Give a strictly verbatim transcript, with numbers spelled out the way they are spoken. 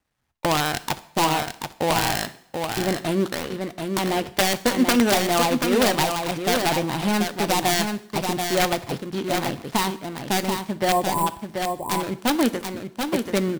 or upset or or even angry, even angry. And like there are certain things that I know I do, and like I start rubbing my hands together. I can feel like I can feel like the heat in my starting to build up, to build up. And in some ways, it's, and in some ways, it's been